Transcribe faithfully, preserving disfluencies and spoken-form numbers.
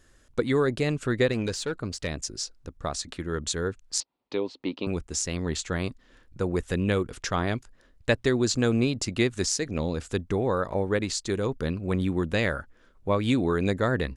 "But you're again forgetting the circumstances," the prosecutor observed, still speaking with the same restraint, though with a note of triumph, "that there was no need to give the signal if the door already stood open when you were there, while you were in the garden.